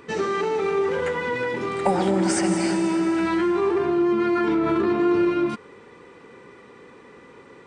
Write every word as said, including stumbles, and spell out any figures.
Oğlumla seni.